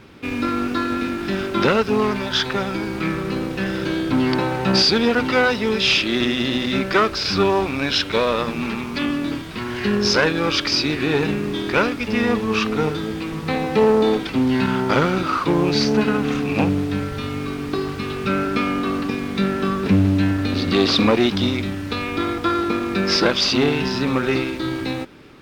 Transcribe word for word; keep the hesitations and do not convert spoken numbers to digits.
до донышка, сверкающий, как солнышко, зовешь к себе, как девушка. Ах, остров мой, здесь моряки со всей земли